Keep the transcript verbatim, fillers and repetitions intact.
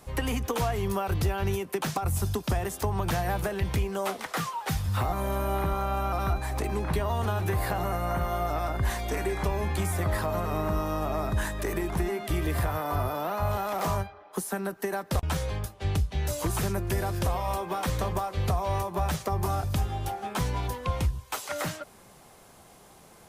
Italy ਤੋਂ ਆਈ ਮਰ ਜਾਣੀ ਤੇ ਪਰਸ ਤੂੰ ਪੈਰਿਸ ਤੋਂ ਮੰਗਾਇਆ ਵੈਲੈਂਟੀਨੋ ਹਾਂ ਤੈਨੂੰ ਕਿਉਂ ਨਾ ਦਿਖਾਂ ਤੇਰੇ ਤੋਂ ਕੀ ਸਿੱਖਾਂ ਤੇਰੇ ਤੇ ਕੀ ਲਿਖਾਂ ਹੁਸਨ ਤੇਰਾ ਹੁਸਨ ਤੇਰਾ ਤੌਬਾ ਤੌਬਾ ਤੌਬਾ ਤੌਬਾ